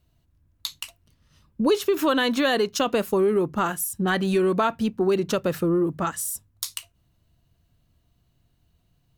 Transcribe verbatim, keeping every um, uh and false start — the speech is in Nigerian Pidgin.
Which people for Nigeria they chop eforiro pass? Now the Yoruba people where they chop eforiro pass.